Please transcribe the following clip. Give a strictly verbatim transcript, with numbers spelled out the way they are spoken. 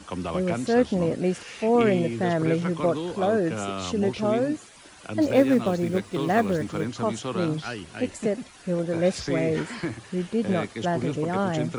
com de vacances. There were certainly no? at least four I in the family who bought clothes at Shillitoe's, and everybody looked elaborately costly, except Hilda Lessways, who did not flatter the eye.